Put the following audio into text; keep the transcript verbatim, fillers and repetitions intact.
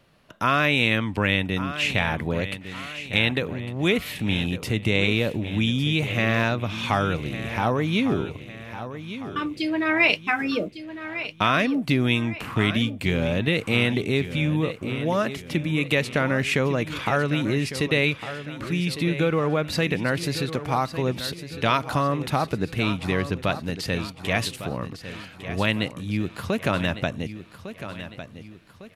I am Brandon I Chadwick, am Brandon and Chadwick. with me and today with me we today have Harley. How are you? Harley. How are you? I'm doing all right. How are you? Doing all right. I'm doing pretty good. And if you want to be a guest on our show like Harley is today, please do go to our website at narcissist apocalypse dot com. Top of the page, there's a button that says guest form. When you click on that button, it